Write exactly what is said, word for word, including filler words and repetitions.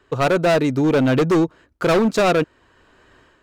ಹರದಾರಿ ದೂರ ನಡೆದು ಕ್ರೌಂಚಾರ